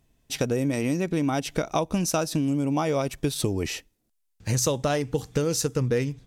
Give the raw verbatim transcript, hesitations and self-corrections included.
da emergência climática alcançasse um número maior de pessoas. Ressaltar a importância também